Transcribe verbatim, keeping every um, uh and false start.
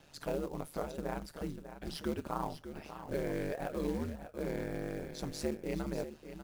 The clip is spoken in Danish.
skrevet under første verdenskrig, en skyttegrav øh, af Owen, øh, som selv ender med at